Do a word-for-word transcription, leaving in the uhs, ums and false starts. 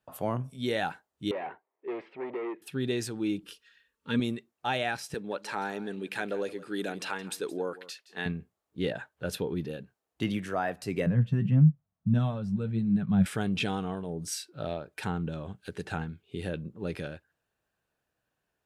for him? Yeah. Yeah. It was three days, three days a week. I mean, I asked him what time, and we kind of like agreed on times that worked. And yeah, that's what we did. Did you drive together to the gym? No, I was living at my friend John Arnold's uh, condo at the time. He had like a